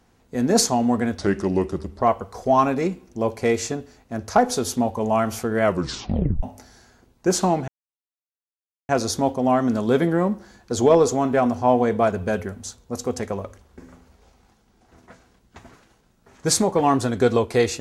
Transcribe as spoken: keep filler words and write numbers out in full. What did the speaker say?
In this home, we're going to take a look at the proper quantity, location, and types of smoke alarms for your average home. This home has a smoke alarm in the living room, as well as one down the hallway by the bedrooms. Let's go take a look. This smoke alarm's in a good location.